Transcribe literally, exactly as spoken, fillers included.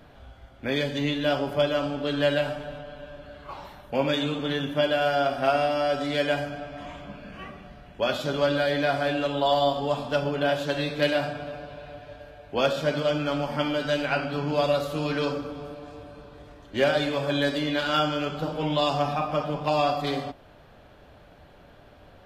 من يهده الله فلا مضل له ومن يضلل فلا هادي له، وأشهد أن لا إله إلا الله وحده لا شريك له، وأشهد أن محمدًا عبده ورسوله. يا أيها الذين آمنوا اتقوا الله حق تقاته